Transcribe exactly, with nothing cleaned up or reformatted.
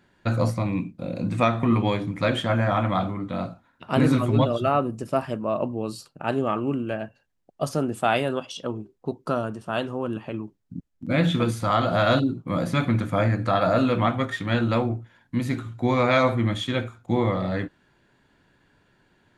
لك اصلا الدفاع كله بايظ، ما تلعبش علي علي معلول ده. علي نزل في معلول لو ماتش. لعب الدفاع هيبقى أبوظ. علي معلول آه، أصلا دفاعيا وحش قوي. كوكا دفاعيا هو اللي حلو. ماشي، بس على الاقل سيبك من دفاعيا، انت على الاقل معاك باك شمال، لو مسك الكوره هيعرف يمشي لك الكوره.